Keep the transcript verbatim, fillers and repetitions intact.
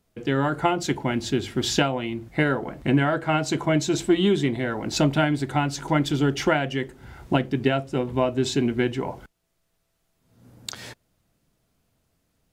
There are consequences for selling heroin, and there are consequences for using heroin. Sometimes the consequences are tragic, like the death of uh, this individual.